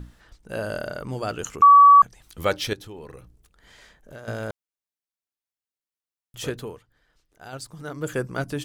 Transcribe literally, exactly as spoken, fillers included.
مورخ رو کردیم. و چطور؟ چطور؟ عرض کنم به خدمت